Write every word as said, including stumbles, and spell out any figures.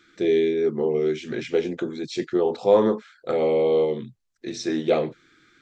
T'es- bon, euh, j'im- j'imagine que vous étiez que entre hommes. euh, et c'est, il y a un